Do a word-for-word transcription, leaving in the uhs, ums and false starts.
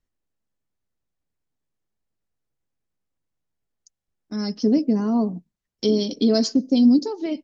Ah, que legal. É, eu acho que tem muito a ver